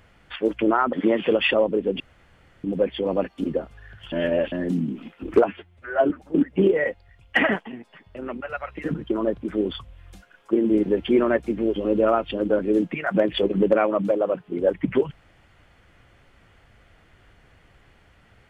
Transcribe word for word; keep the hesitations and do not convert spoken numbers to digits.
sfortunato, niente lasciava presagire, abbiamo perso la partita. Eh, la, la lunedì è, è una bella partita per chi non è tifoso, quindi per chi non è tifoso né della Lazio né della Fiorentina penso che vedrà una bella partita. Il tifoso